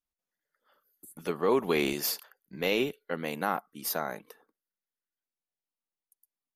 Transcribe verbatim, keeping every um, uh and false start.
The roadways may or may not be signed.